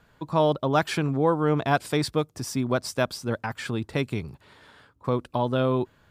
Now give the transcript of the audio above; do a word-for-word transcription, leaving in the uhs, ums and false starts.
called Election War Room at Facebook to see what steps they're actually taking. Quote, although